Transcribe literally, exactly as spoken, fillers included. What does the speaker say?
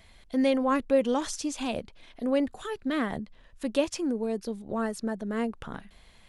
And then Whitebird lost his head and went quite mad, forgetting the words of wise Mother Magpie.